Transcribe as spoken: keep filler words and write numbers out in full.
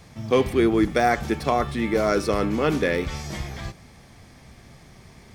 Hopefully we'll be back to talk to you guys on Monday.